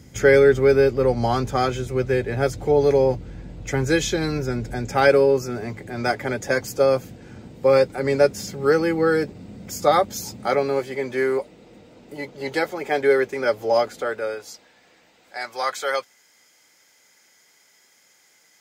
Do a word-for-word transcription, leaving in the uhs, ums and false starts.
trailers with it, little montages with it. It has cool little transitions and, and titles and, and, and that kind of tech stuff. But I mean, that's really where it stops. I don't know if you can do, you, you definitely can't do everything that Vlogstar does. And Vlogstar helps